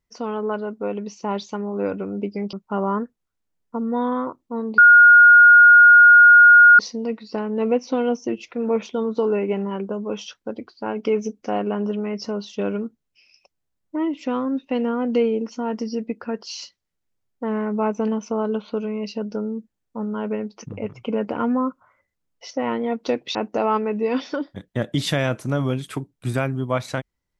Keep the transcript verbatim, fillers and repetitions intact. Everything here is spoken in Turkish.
Sonraları böyle bir sersem oluyorum bir gün falan. Ama onun dışında güzel. Nöbet sonrası üç gün boşluğumuz oluyor genelde. O boşlukları güzel gezip değerlendirmeye çalışıyorum. Yani şu an fena değil. Sadece birkaç e, bazen hastalarla sorun yaşadım. Onlar beni bir tık Hı hı. etkiledi ama işte yani yapacak bir şey yok. Devam ediyor. Ya iş hayatına böyle çok güzel bir başlangıç